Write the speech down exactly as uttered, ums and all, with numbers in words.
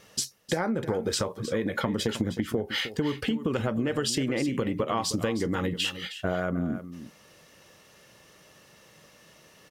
Dan that brought this up in a conversation we had before. There were people that have never seen anybody but Arsene Wenger manage um,